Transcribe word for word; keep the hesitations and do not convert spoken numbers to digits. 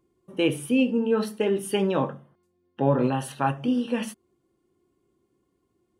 designios del Señor, por las fatigas